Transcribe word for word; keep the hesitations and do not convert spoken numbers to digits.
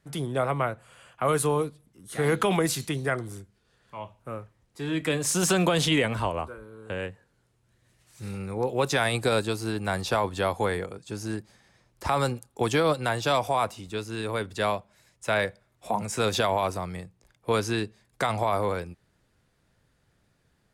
订饮料，他们还会说可以跟我们一起订这样子。哦，嗯，就是跟师生关系良好啦。对对 对, 对。嗯，我我讲一个就是南校比较会有，就是他们我觉得南校的话题就是会比较在黄色笑话上面，或者是干话会很。